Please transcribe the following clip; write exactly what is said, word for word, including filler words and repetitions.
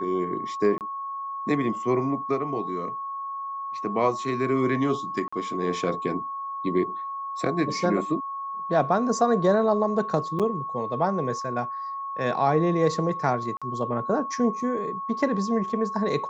e, işte ne bileyim sorumluluklarım oluyor. İşte bazı şeyleri öğreniyorsun tek başına yaşarken gibi. Sen ne Mesela düşünüyorsun? ya ben de sana genel anlamda katılıyorum bu konuda. Ben de mesela e, aileyle yaşamayı tercih ettim bu zamana kadar. Çünkü bir kere bizim ülkemizde hani ekonomik